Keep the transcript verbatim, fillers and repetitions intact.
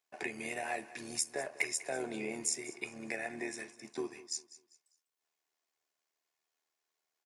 la primera alpinista estadounidense en grandes altitudes.